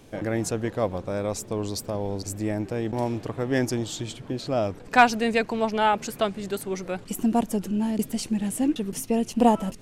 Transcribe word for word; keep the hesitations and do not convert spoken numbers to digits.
Granica wiekowa, teraz to już zostało zdjęte i mam trochę więcej niż trzydzieści pięć lat. W każdym wieku można przystąpić do służby. Jestem bardzo dumna, jesteśmy razem, żeby wspierać brata.